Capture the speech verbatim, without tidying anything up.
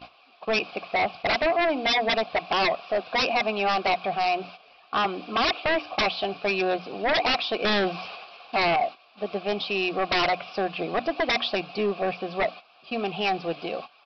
great success, but I don't really know what it's about. So it's great having you on, Doctor Hines. Um, my first question for you is, what actually is uh, the Da Vinci robotic surgery? What does it actually do versus what human hands would do?